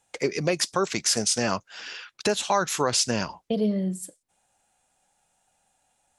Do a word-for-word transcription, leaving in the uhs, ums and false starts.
it, it makes perfect sense now, but that's hard for us now. It is.